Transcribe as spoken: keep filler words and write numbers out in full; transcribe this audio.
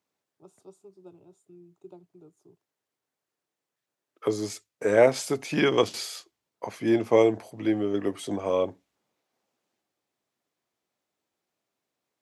Was was sind so deine ersten Gedanken dazu? Also, das erste Tier, was auf jeden Fall 'n Problem wäre, wäre, glaube ich, so 'n Hahn.